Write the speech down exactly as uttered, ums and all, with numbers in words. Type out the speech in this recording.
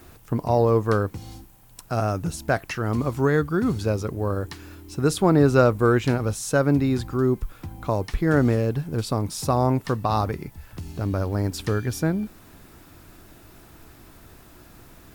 from all over uh, the spectrum of rare grooves, as it were. So this one is a version of a seventies group called Pyramid, their song Song for Bobby, done by Lance Ferguson.